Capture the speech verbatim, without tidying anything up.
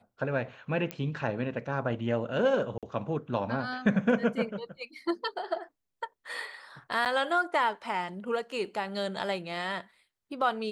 เขาเรียกว่าไม่ได้ทิ้งไข่ไว้ในตะกร้าใบเดียวเออโอ้โหคำพูดหล่ออ่ามาก เรื่องจริงเรื่องจริง อ่าแล้วนอกจากแผนธุรกิจการเงินอะไรอย่างเงี้ยพี่บอลมี